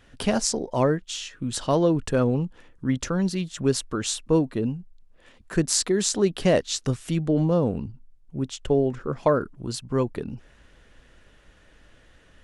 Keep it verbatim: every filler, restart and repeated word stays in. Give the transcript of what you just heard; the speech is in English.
Castle arch, whose hollow tone returns each whisper spoken, could scarcely catch the feeble moan which told her heart was broken.